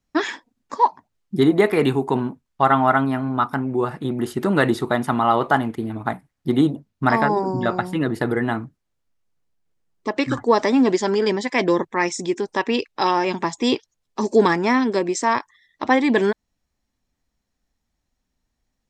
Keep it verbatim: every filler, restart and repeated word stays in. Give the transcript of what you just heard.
Hah? Kok? Jadi dia kayak dihukum orang-orang yang makan buah iblis itu nggak disukain sama lautan intinya makanya. Jadi mereka tuh udah pasti Oh, nggak bisa berenang. tapi Nah, kekuatannya nggak bisa milih. Maksudnya kayak door prize gitu. Tapi eh, yang pasti hukumannya nggak bisa, apa tadi berenang?